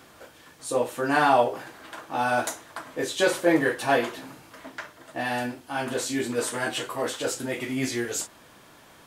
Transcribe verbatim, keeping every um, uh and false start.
So for now, uh, it's just finger tight, and I'm just using this wrench, of course, just to make it easier to